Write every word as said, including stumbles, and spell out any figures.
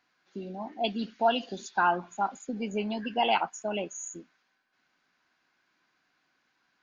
Il testo è di Ippolito Scalza su disegno di Galeazzo Alessi.